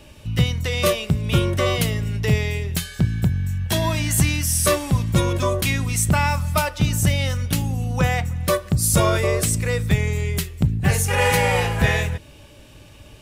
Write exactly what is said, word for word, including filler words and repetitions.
Tentem me entender, pois isso tudo que eu estava dizendo é só escrever.